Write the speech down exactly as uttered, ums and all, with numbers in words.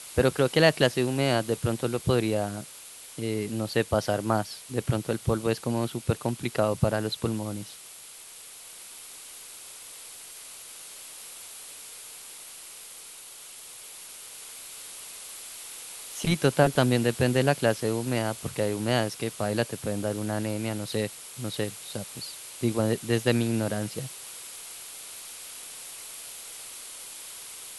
Pero creo que la clase de humedad de pronto lo podría, eh, no sé, pasar más. De pronto el polvo es como súper complicado para los pulmones. Sí, total, también depende de la clase de humedad, porque hay humedades que paila te pueden dar una anemia, no sé, no sé, o sea, pues digo de- desde mi ignorancia.